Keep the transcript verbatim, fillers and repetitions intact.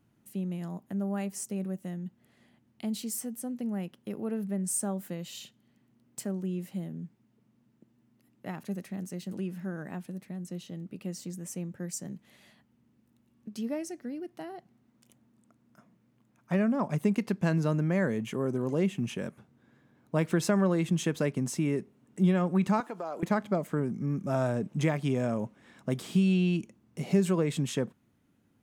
female, and the wife stayed with him. And she said something like, it would have been selfish to leave him after the transition, leave her after the transition, because she's the same person. Do you guys agree with that? I don't know. I think it depends on the marriage or the relationship. Like for some relationships, I can see it. You know, we talk about we talked about for uh, Jackie O. Like he, his relationship